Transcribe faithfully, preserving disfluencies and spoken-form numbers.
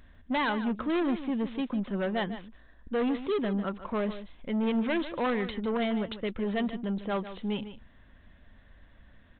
Now you clearly see the sequence of events, though you see them, of course, in the inverse order to the way in which they presented themselves to me.